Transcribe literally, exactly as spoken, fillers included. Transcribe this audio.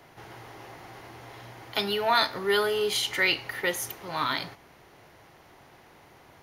And you want really straight, crisp line.